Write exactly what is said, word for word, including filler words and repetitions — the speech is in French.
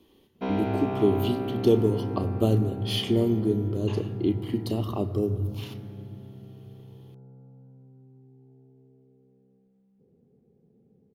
Le couple vit tout d'abord à Bad Schlangenbad et plus tard à Bonn.